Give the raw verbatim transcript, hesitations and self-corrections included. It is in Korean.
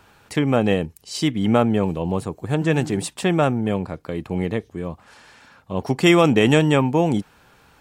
이틀 만에 십이만 명 넘어섰고 현재는 지금 십칠만 명 가까이 동의를 했고요. 어, 국회의원 내년 연봉